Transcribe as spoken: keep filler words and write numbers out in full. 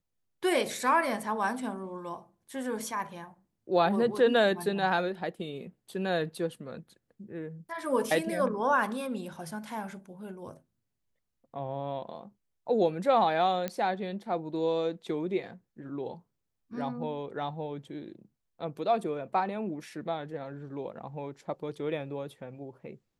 对，十二点才完全入落，这就是夏天。哇，我我一直那真的真的还完全，还挺真的叫什么？嗯，但是我听那个白天。罗瓦涅米好像太阳是不会落的。哦，哦我们这好像夏天差不多九点日落，然嗯，后然后就嗯不到九点，八点五十吧，这样日落，然后差不多九点多全部黑。